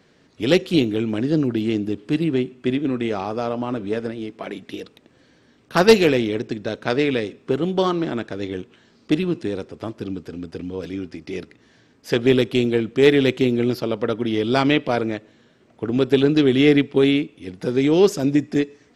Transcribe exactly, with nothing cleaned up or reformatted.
இலக்கியங்கள் மனிதனுடைய இந்த பிரிவை பிரிவினுடைய ஆதாரமான வேதனையை பாடிட்டே இருக்கு. கதைகளை எடுத்துக்கிட்டா கதைகளை பெரும்பான்மையான கதைகள் பிரிவு துயரத்தை தான் திரும்ப திரும்ப திரும்ப வலியுறுத்திக்கிட்டே இருக்கு. செவ்விலக்கியங்கள் பேரிலக்கியங்கள்னு சொல்லப்படக்கூடிய எல்லாமே பாருங்க, குடும்பத்திலிருந்து வெளியேறி போய் எடுத்ததையோ சந்தித்து